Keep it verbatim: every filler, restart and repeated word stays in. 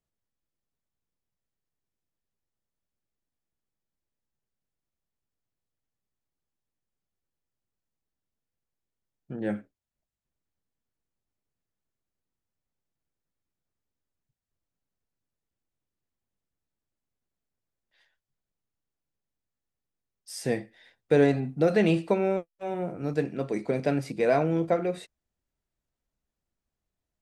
Ya. Sí. Pero en- no tenéis como. No, te- no podéis conectar ni siquiera un cable.